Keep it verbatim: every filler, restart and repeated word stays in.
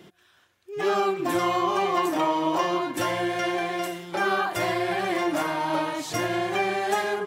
영영으로 내 나의 나심